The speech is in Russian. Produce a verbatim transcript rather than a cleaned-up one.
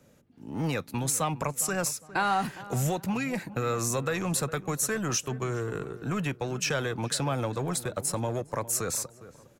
Нет, ну сам процесс. А. Вот мы э, задаемся такой целью, чтобы люди получали максимальное удовольствие от самого процесса.